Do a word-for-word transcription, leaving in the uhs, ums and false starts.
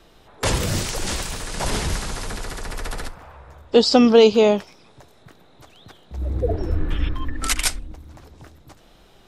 There's somebody here.